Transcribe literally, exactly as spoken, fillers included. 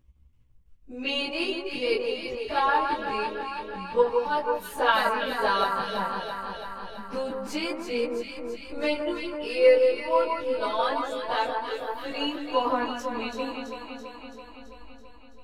ਮੇਰੇ credit card ਦੇ ਬਹੁਤ ਸਾਰੇ ਲਾਭ ਹਨ। ਦੂਜੇ ਦਿਨ ਮੈਨੂੰ ਏਅਰਪੋਰਟ ਲੌਂਜ ਤੱਕ ਫ੍ਰੀ ਪਹੁੰਚ ਮਿਲੀ।